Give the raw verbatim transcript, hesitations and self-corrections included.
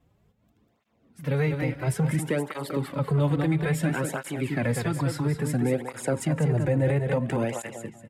Здравейте, аз съм Кристиян Костов. Ако новата ми песен Асаци ви харесва, гласувайте за нея в класацията на БНР Топ двайсет.